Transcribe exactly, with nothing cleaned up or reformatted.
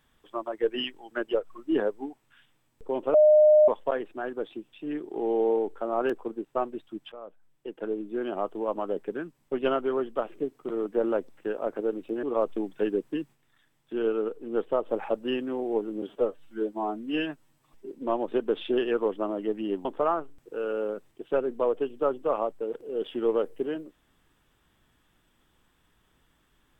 روزنامه‌نگاری و مدیا کردی هبو کنفرانس وقفه اسماعیل بشیرچی و کانال کردستان بیست و چهار تلویزیونی هاتو آماده کردن و جناب وجه بحث که گلک اکادمیسیون هاتو بتایدتی یونیورسیته سلحدین و یونیورسیته سلیمانیه ماموسه بشه روزنامه‌نگاری کنفرانس کسر یک باوته جدا جدا هات شروع کردن